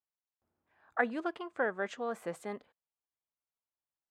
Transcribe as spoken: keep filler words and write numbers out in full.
Are you looking for a virtual assistant